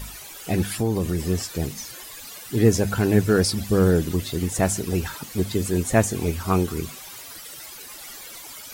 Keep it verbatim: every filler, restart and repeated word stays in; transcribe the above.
and full of resistance. It is a carnivorous bird which incessantly, which is incessantly hungry.